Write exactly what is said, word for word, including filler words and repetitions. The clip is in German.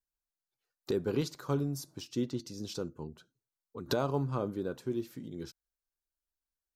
Der Bericht Collins bestätigt diesen Standpunkt, und darum haben wir natürlich für ihn gestimmt.